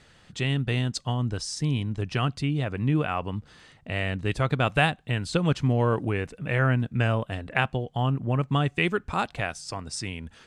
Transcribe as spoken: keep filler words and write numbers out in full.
Jam bands on the scene. The Jaunty have a new album, and they talk about that and so much more with Aaron, Mel, and Apple on one of my favorite podcasts on the scene,